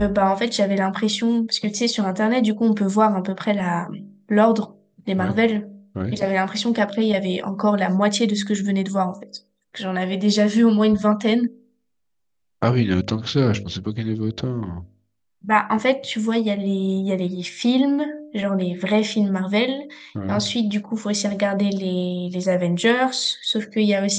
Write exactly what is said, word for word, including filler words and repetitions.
Heu, bah, en fait, j'avais l'impression parce que tu sais, sur internet, du coup, on peut voir à peu près la l'ordre des Ouais, Marvel et ouais. j'avais l'impression qu'après, il y avait encore la moitié de ce que je venais de voir, en fait. Que j'en avais déjà vu au moins une vingtaine. Ah oui, il y en a autant que ça, je pensais pas qu'il y en avait autant. Bah, en fait, tu vois, il y a les il y a les films, genre les vrais films Marvel et Ouais. ensuite, du coup, faut aussi regarder les les Avengers, sauf qu'il y a aussi